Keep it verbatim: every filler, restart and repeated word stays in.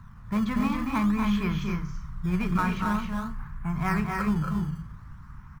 Benjamin Henry Sheares, David Marshall, and Eric Koo.